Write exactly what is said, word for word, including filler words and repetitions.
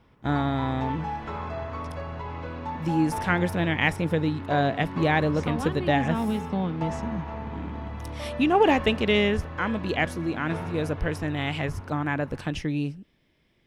Um, these congressmen are asking for the uh, F B I to look so into the death. Always going missing. You know what I think it is? I'm gonna be absolutely honest with you, as a person that has gone out of the country